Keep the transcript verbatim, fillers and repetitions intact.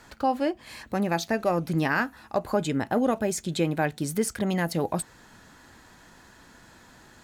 ponieważ tego dnia obchodzimy Europejski Dzień Walki z Dyskryminacją osób